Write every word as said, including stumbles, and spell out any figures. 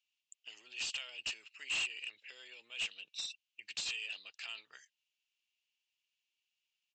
I really started to appreciate imperial measurements. You could say I'm a convert.